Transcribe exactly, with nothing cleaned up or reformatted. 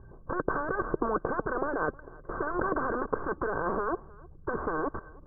हे फारच मोठ्या प्रमाणात संघ धार्मिक सूत्र आहे. तसेच